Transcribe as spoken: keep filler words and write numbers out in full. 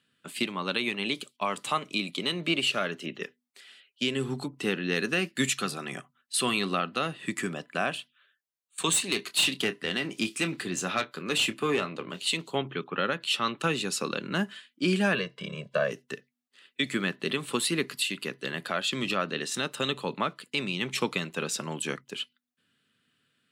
firmalara yönelik artan ilginin bir işaretiydi. Yeni hukuk teorileri de güç kazanıyor. Son yıllarda hükümetler fosil yakıt şirketlerinin iklim krizi hakkında şüphe uyandırmak için komplo kurarak şantaj yasalarını ihlal ettiğini iddia etti. Hükümetlerin fosil yakıt şirketlerine karşı mücadelesine tanık olmak eminim çok enteresan olacaktır.